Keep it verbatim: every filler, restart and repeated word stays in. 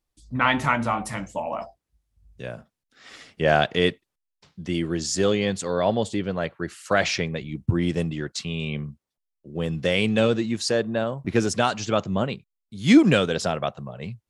nine times out of ten fall out. Yeah. Yeah. It, the resilience or almost even like refreshing that you breathe into your team when they know that you've said no, because it's not just about the money. You know that it's not about the money.